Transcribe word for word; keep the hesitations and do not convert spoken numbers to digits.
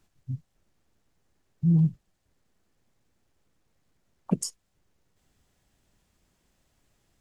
음, 그치.